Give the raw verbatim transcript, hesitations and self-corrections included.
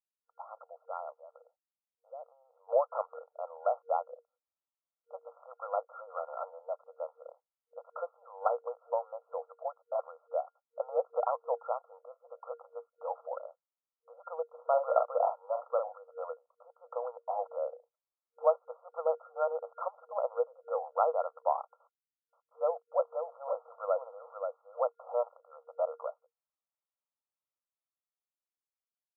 packable styles ever. That means more comfort and less baggage. Get the super light tree runner on your next adventure. Its cushy, lightweight foam midsole supports every step, and the extra outsole traction gives you the grip to just go for it. The eucalyptus fiber upper adds next-level breathability to keep you going all day. Plus, the super light tree runner is comfortable and ready to go right out of the box. So, what don't you want super light to? What can't you do is the better question.